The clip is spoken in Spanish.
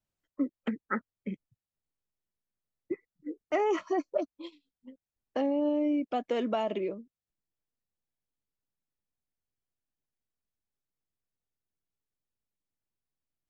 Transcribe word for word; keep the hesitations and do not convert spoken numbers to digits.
Ay, para todo el barrio.